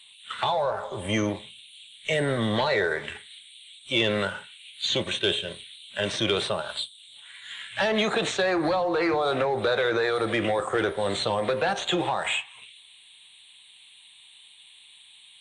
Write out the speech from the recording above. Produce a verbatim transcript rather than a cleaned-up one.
our view enmired in superstition and pseudoscience. And you could say, well, they ought to know better, they ought to be more critical and so on, but that's too harsh.